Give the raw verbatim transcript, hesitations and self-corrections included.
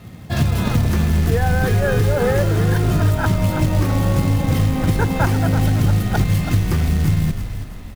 Yeah, yeah, go ahead.